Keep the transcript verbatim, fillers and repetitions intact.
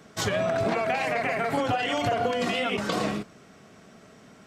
Какую дают, такую берут.